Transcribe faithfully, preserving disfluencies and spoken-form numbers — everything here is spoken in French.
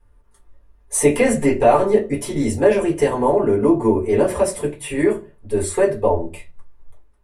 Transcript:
Ces caisses d'épargne utilisent majoritairement le logo et l'infrastructure de Swedbank.